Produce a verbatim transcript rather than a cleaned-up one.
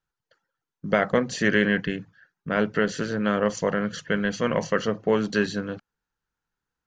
Back on "Serenity", Mal presses Inara for an explanation of her supposed dizziness.